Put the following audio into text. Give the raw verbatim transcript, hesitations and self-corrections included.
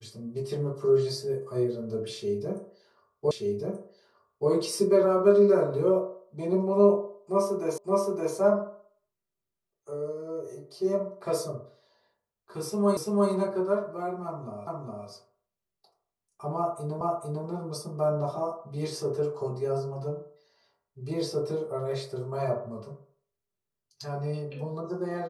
bitirme projesi ayarında bir şeydi. O şeydi. O ikisi beraber ilerliyor. Benim bunu nasıl des nasıl desem Ekim, Kasım. Kasım, ay Kasım ayına kadar vermem lazım. Ama inanma, inanır mısın, ben daha bir satır kod yazmadım. Bir satır araştırma yapmadım. Yani bunları da eğer